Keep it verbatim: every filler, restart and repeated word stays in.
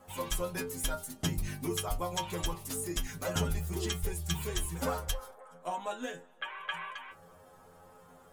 From Sunday to Saturday, no sabba won't care what to say. My jolly Fuji face to face, man. On my leg.